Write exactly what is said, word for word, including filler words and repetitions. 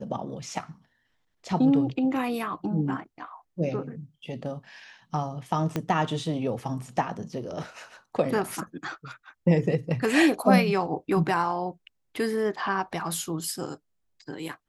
的吧，我想差不多应应该要应该要、嗯、对, 对觉得呃房子大就是有房子大的这个困扰，对对对，可是也会有、嗯、有比较就是它比较宿舍这样，